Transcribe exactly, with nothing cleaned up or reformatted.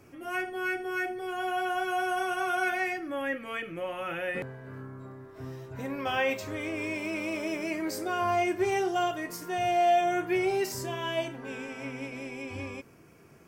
Moin, moin, moin, moin, moin, moin, moin. In my dreams, my beloved's there beside me.